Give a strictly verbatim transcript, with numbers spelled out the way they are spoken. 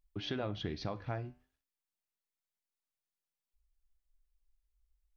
适量水烧开。